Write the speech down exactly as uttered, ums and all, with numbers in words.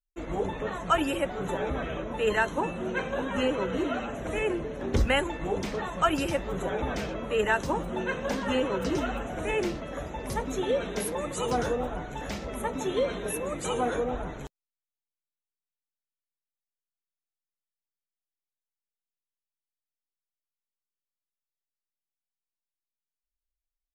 और ये है पूजा। तेरा को ये होगी तेरी। मैं हूँ और ये है पूजा। तेरा को ये होगी तेरी। सच्ची सच्ची सच्ची।